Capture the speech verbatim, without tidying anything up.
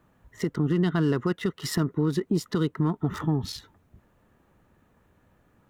C'est en général la voiture qui s'impose historiquement en France.